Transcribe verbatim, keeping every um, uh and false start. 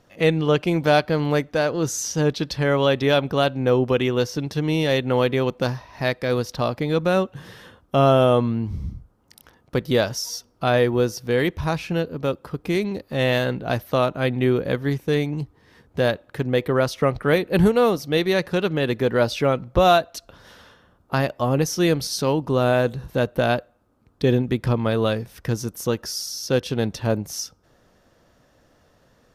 And looking back, I'm like, that was such a terrible idea. I'm glad nobody listened to me. I had no idea what the heck I was talking about. Um, but yes, I was very passionate about cooking, and I thought I knew everything that could make a restaurant great. And who knows, maybe I could have made a good restaurant, but I honestly am so glad that that didn't become my life, because it's like such an intense